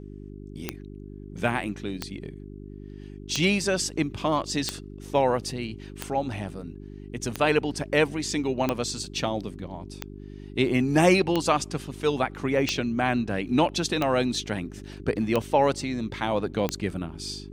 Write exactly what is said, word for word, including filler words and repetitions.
You. That includes you. Jesus imparts his authority from heaven. It's available to every single one of us as a child of God. It enables us to fulfill that creation mandate, not just in our own strength, but in the authority and power that God's given us.